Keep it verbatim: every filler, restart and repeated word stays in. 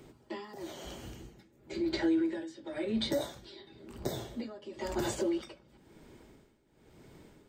Did he tell you we got a sobriety check? Be lucky if that lasts a week.